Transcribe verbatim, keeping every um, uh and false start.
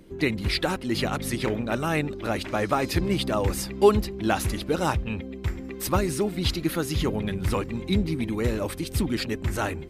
Denn die staatliche Absicherung allein reicht bei weitem nicht aus. Und lass dich beraten. Zwei so wichtige Versicherungen sollten individuell auf dich zugeschnitten sein.